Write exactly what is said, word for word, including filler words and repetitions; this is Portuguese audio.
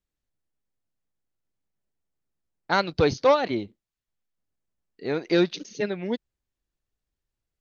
Ah, no Toy Story? Eu, eu te sendo muito.